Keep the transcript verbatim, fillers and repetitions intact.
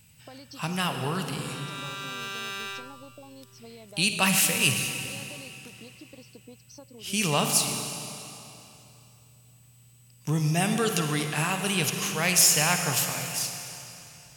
I'm not worthy. Eat by faith. He loves you. Remember the reality of Christ's sacrifice.